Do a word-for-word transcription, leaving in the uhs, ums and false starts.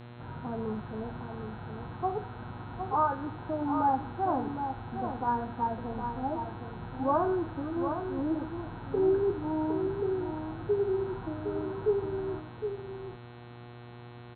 Or you say my friend, the firefighter said, one, two, three,